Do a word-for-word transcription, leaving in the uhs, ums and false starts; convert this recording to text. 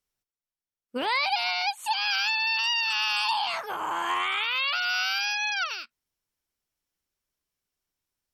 うるせーよ